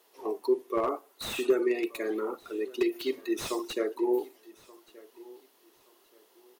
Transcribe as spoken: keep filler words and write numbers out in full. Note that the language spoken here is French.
en Copa Sudamericana avec l'équipe de Santiago